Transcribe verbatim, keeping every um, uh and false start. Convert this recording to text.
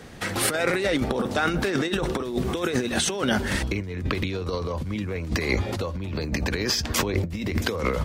férrea importante de los productores de la zona. En el periodo dos mil veinte a dos mil veintitrés fue director